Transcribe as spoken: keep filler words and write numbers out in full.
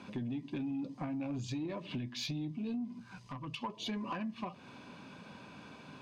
Der liegt in einer sehr flexiblen, aber trotzdem einfach